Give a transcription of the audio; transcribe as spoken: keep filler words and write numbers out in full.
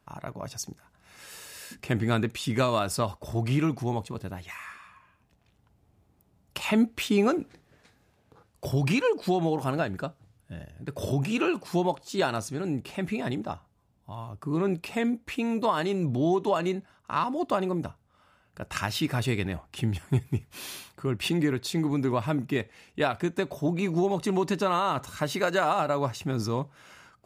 라고 하셨습니다. 캠핑하는데 비가 와서 고기를 구워 먹지 못하다. 야, 캠핑은 고기를 구워 먹으러 가는 거 아닙니까? 예. 근데 고기를 구워 먹지 않았으면 캠핑이 아닙니다. 아, 그거는 캠핑도 아닌 뭐도 아닌 아무것도 아닌 겁니다. 그러니까 다시 가셔야겠네요. 김영현님. 그걸 핑계로 친구분들과 함께 야, 그때 고기 구워 먹질 못했잖아. 다시 가자. 라고 하시면서